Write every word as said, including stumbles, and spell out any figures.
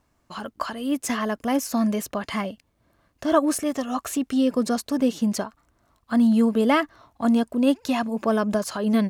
भर्खरै चालकलाई सन्देश पठाएँ, तर उसले त रक्सी पिएको जस्तो देखिन्छ अनि यो बेला अन्य कुनै क्याब उपलब्ध छैनन्।